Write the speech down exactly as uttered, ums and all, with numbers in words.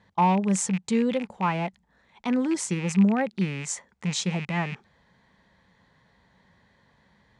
All was subdued and quiet, and Lucy was more at ease than she had been.